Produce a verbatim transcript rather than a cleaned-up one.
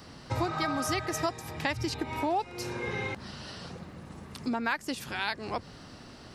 Aufgrund der Musik, es wird kräftig geprobt. Man mag sich fragen, ob